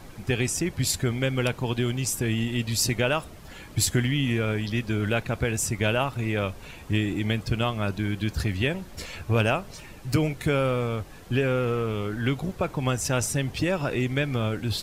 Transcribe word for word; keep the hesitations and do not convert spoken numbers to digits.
intéressé, puisque même l'accordéoniste est du Ségallard, puisque lui, euh, il est de la Capelle Ségallard et, euh, et, et maintenant de, de Trévien. Voilà. Donc, euh, le, le groupe a commencé à Saint-Pierre et même le,